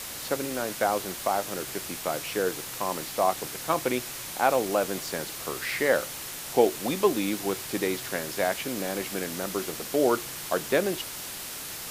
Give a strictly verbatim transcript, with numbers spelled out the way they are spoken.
seventy-nine thousand five hundred fifty-five shares of common stock of the company at eleven cents per share. Quote, we believe with today's transaction, management and members of the board are demonstrating